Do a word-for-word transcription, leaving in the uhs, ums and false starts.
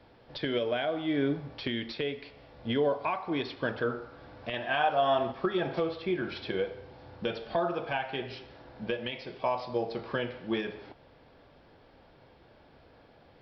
to allow you to take your aqueous printer and add on pre and post heaters to it. That's part of the package that makes it possible to print with